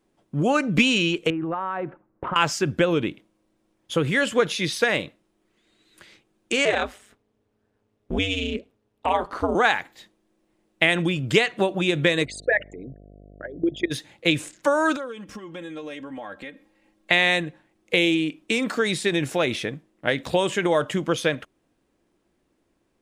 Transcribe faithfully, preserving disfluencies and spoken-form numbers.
would be a live possibility. So here's what she's saying. If we are correct and we get what we have been expecting, right, which is a further improvement in the labor market and a increase in inflation, right, closer to our two percent